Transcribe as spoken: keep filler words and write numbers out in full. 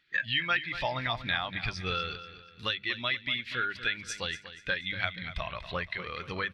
Yeah. You might be falling off now because of the, like, it might be for things like that you haven't even thought of, like uh, the way